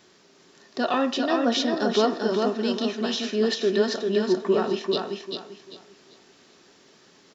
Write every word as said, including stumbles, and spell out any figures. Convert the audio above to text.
The original version above will probably give much feels to those of you who grew up with it.